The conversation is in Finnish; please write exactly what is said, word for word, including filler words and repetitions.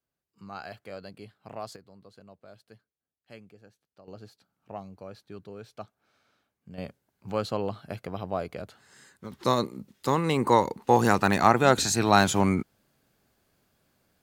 mä ehkä jotenkin rasitun tosi nopeasti henkisesti tällaisista rankoista jutuista, niin voisi olla ehkä vähän vaikeat. No ton, ton niinku pohjalta, niin arvioiko se sillain sun